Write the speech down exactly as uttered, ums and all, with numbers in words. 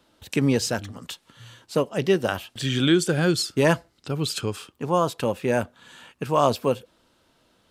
give me a settlement. So I did that. Did you lose the house? Yeah. That was tough. It was tough, yeah. It was, but